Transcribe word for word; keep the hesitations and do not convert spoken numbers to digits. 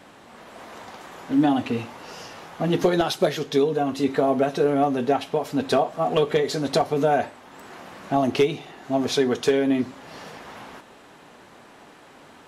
the Allen key. When you're putting that special tool down to your carburetor around the dashboard from the top, that locates in the top of there. Allen key. Obviously we're turning